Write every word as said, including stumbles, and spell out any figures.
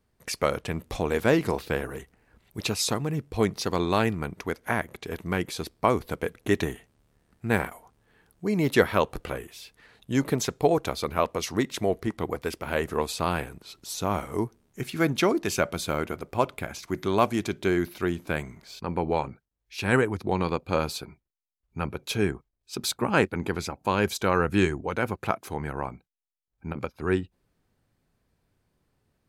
expert in polyvagal theory, which has so many points of alignment with ACT it makes us both a bit giddy. Now, we need your help, please. You can support us and help us reach more people with this behavioural science. So, if you've enjoyed this episode of the podcast, we'd love you to do three things. Number one, share it with one other person. Number two, subscribe and give us a five-star review, whatever platform you're on. And number three,